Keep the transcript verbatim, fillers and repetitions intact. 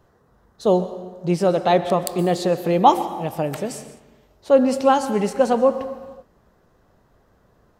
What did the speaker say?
So, these are the types of inertial frame of references. So, in this class we discuss about